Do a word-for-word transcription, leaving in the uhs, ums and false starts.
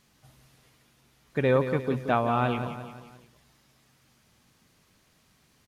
Creo que ocultaba algo.